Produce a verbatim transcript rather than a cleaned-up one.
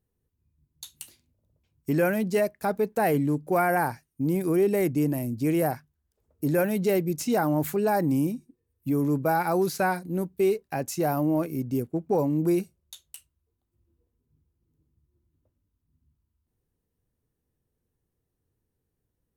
Ìlọrin jẹ́ kápítà ìlú Kwara ní orílẹ̀-èdè Nàìjíríà. Ìlọrin jẹ́ ibi tí àwọn Fúlàní, Yorùbá, Haúsá, Nupe àti àwọn èdè púpọ̀ ń gbé.